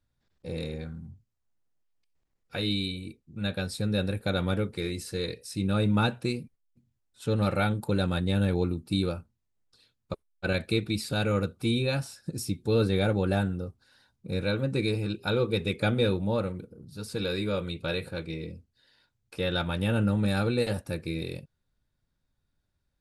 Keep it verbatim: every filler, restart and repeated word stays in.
Eh, Hay una canción de Andrés Calamaro que dice, si no hay mate, yo no arranco la mañana evolutiva. ¿Para qué pisar ortigas si puedo llegar volando? Eh, realmente que es el- algo que te cambia de humor. Yo se lo digo a mi pareja que, que a la mañana no me hable hasta que